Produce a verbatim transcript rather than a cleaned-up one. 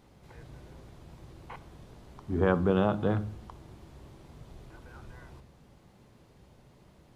You have been out there?